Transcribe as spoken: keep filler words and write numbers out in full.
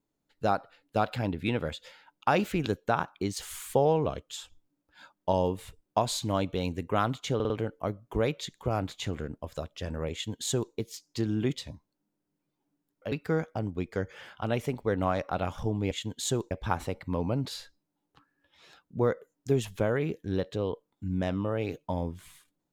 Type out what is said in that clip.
that that kind of universe. I feel that that is fallout of us now being the grandchildren or great-grandchildren of that generation. So it's diluting. Weaker and weaker. And I think we're now at a homeopathic, so apathic moment where there's very little memory of